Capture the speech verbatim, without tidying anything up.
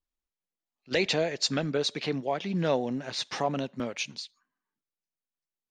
Later its members became widely known as prominent merchants.